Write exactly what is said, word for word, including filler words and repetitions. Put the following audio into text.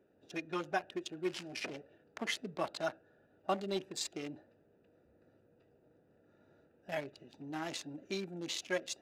so it goes back to its original shape. Push the butter underneath the skin. There it is, nice and evenly stretched